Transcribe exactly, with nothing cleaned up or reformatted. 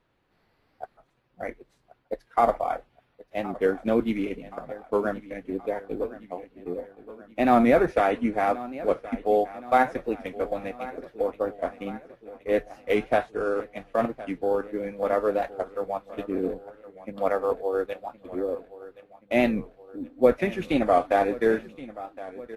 right? It's, it's codified, and there's no deviating from it. The program is going to do exactly what you tell it to do. And on the other side, you have what people classically think of when they think of exploratory testing. It's a tester in front of a keyboard doing whatever that tester wants to do in whatever order they want to do it. And what's interesting about that is there's